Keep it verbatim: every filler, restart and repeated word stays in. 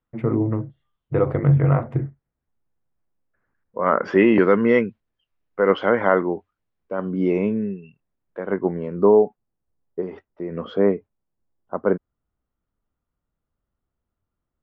mucho alguno de los que mencionaste. Ah, sí, yo también. Pero ¿sabes algo? También te recomiendo, este, no sé, aprender